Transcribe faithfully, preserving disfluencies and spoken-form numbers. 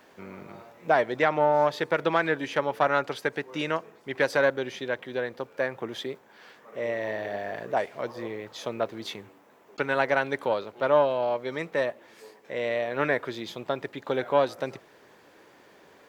Mhmm, dai vediamo se per domani riusciamo a fare un altro steppettino. Mi piacerebbe riuscire a chiudere in top ten, quello sì. Ehm, dai, oggi ci son andato vicino. Nella grande cosa, però ovviamente, ehm, non è così, son tante piccole cose, tanti